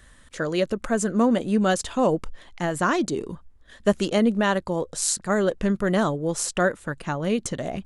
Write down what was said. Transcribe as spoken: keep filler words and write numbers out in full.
Surely at the present moment you must hope, as I do, that the enigmatical Scarlet Pimpernel will start for Calais today.